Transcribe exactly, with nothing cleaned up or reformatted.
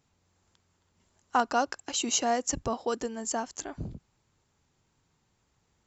а как ощущается погода на завтра